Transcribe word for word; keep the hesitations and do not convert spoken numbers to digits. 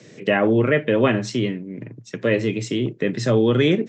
te aburre, pero bueno, sí, se puede decir que sí, te empieza a aburrir